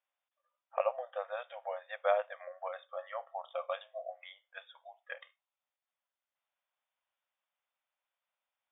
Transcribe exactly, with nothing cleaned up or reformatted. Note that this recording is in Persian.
حالا منتظر دو بازی بعدمون با اسپانیا و پرتغالیم و امید به صعود داریم.